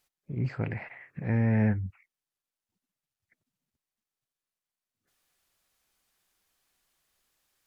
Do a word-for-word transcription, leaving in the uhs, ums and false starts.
Híjole. eh,